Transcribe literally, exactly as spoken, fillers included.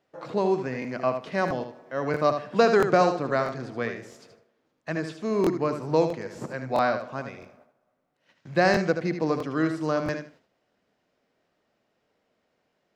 clothing of camel hair with a leather belt around his waist, and his food was locusts and wild honey. Then the people of Jerusalem and